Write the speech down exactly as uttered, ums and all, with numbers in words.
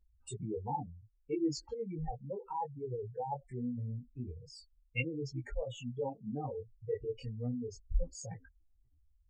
to be alone, it is clear you have no idea what God-fearing is, and it is because you don't know that they can run this pimp cycle.